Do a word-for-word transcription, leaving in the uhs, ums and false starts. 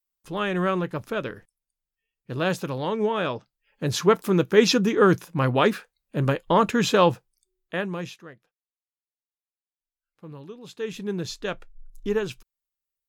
flying around like a feather. It lasted a long while, and swept from the face of the earth my wife and my aunt herself and my strength. From the little station in the steppe, it has